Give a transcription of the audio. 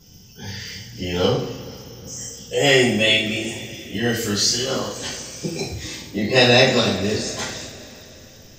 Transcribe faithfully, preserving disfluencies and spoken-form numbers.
You know? Hey, baby, you're for sale. You can't act like this.